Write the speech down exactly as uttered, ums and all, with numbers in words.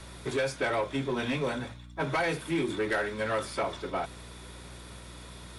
suggests that all people in England have biased views regarding the North-South divide.